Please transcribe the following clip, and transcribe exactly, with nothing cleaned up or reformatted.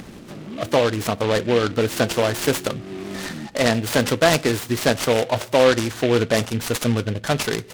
authority is not the right word, but a centralized system. And the central bank is the central authority for the banking system within the country.